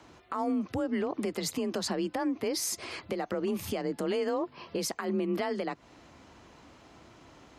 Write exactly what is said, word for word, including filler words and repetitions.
a un pueblo de trescientos habitantes de la provincia de Toledo, es Almendral de la